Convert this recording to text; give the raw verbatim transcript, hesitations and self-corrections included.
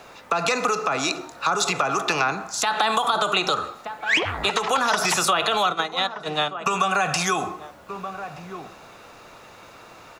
Bagian perut bayi harus dibalut dengan cat tembok atau pelitur. Itu pun harus disesuaikan warnanya dengan gelombang radio. Gelombang radio.